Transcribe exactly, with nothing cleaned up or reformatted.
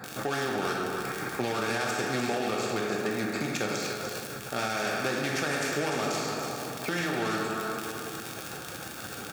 for your word, Lord, and ask that you mold us with it, that you teach us, uh, that you transform us through your word.